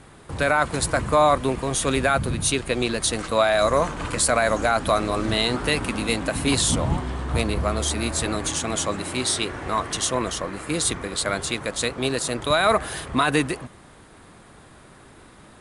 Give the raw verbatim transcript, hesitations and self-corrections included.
Porterà questo accordo un consolidato di circa millecento euro che sarà erogato annualmente, che diventa fisso. Quindi quando si dice non ci sono soldi fissi, no, ci sono soldi fissi perché saranno circa millecento euro, ma